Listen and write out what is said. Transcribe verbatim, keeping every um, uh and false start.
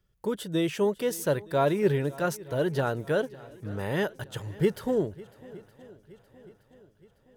कुछ देशों के सरकारी ऋण का स्तर जानकर मैं अचंभित हूँ।